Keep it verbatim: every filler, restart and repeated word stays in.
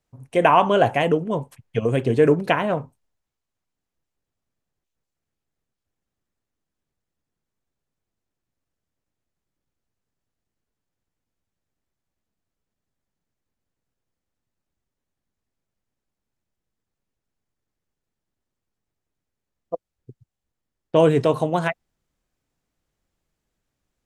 Cái đó mới là cái đúng không, chữa phải chữa cho đúng cái không. Tôi thì tôi không có thấy.